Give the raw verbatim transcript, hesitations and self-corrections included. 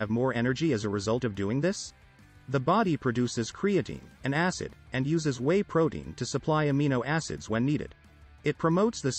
have more energy as a result of doing this? The body produces creatine, an acid, and uses whey protein to supply amino acids when needed. It promotes the